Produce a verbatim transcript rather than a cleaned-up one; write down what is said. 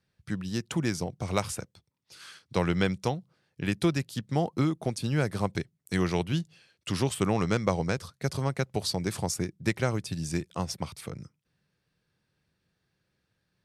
publiés tous les ans par l'Arcep. Dans le même temps, les taux d'équipement, eux, continuent à grimper. Et aujourd'hui, toujours selon le même baromètre, quatre-vingt-quatre pour cent des Français déclarent utiliser un smartphone.